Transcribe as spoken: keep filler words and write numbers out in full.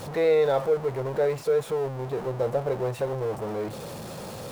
que en Apple pues yo nunca he visto eso mucho, con tanta frecuencia como con Levi's.